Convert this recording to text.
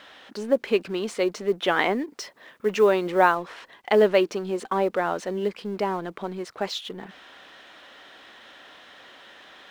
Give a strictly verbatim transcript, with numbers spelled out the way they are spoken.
does the pygmy say to the giant?" rejoined Ralph, elevating his eyebrows and looking down upon his questioner.